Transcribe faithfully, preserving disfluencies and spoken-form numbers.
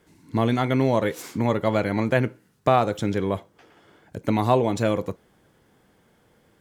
Mä olin aika nuori, nuori kaveri ja mä olin tehnyt päätöksen silloin, että mä haluan seurata